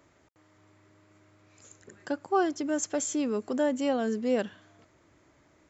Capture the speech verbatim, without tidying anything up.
какое у тебя спасибо куда дело сбер